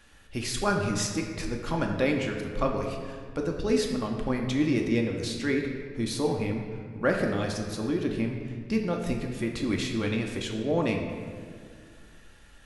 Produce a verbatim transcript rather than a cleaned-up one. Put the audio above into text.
He swung his stick to the common danger of the public, but the policeman on point duty at the end of the street, who saw him, recognised and saluted him, did not think it fit to issue any official warning.